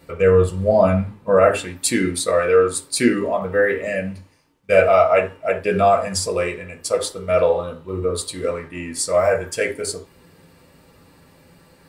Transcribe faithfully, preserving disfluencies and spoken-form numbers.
but there was one, or actually two, sorry, there was two on the very end that uh, I, I did not insulate, and it touched the metal and it blew those two L E Ds. So I had to take this